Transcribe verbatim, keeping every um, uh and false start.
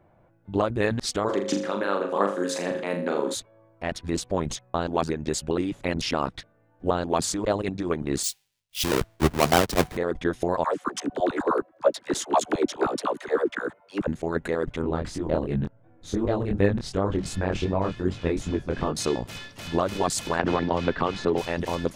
Blood then started to come out of Arthur's head and nose. At this point, I was in disbelief and shocked. Why was Sue Ellen doing this? Sure, it was out of character for Arthur to bully her, but this was way too out of character, even for a character like Sue Ellen. Sue Ellen then started smashing Arthur's face with the console. Blood was splattering on the console and on the